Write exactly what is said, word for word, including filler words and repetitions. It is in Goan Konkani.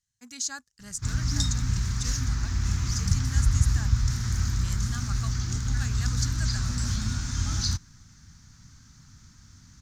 देशात रेस्टॉरंटाच्या मेन्यूचेर म्हाका टीव्हीचे जिन्नस दिसतात तेन्ना म्हाका ओबूक आयिल्ल्या भशेन जाता.